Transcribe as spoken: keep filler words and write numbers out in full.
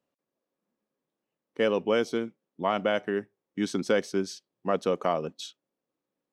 Caleb Blanson, linebacker, Houston, Texas, Martell College.